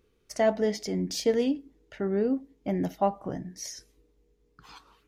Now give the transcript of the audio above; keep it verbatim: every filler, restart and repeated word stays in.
Established in Chile, Peru and the Falklands.